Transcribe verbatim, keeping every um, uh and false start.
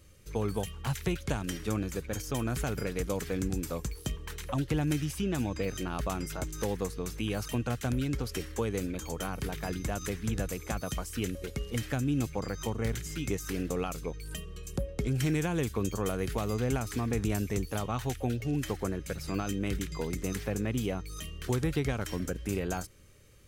polvo afecta a millones de personas alrededor del mundo. Aunque la medicina moderna avanza todos los días con tratamientos que pueden mejorar la calidad de vida de cada paciente, el camino por recorrer sigue siendo largo. En general, el control adecuado del asma mediante el trabajo conjunto con el personal médico y de enfermería puede llegar a convertir el asma